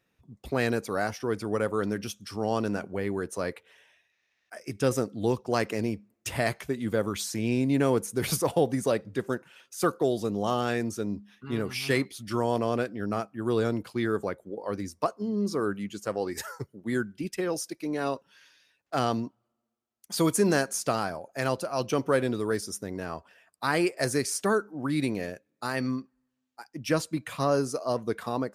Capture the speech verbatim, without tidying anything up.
planets or asteroids or whatever, and they're just drawn in that way where it's like, it doesn't look like any tech that you've ever seen. You know, it's, there's all these like different circles and lines and, you know, mm-hmm. shapes drawn on it. And you're not, you're really unclear of like, are these buttons or do you just have all these weird details sticking out? Um, so it's in that style. And I'll, t- I'll jump right into the racist thing now. I, as I start reading it, I'm just because of the comic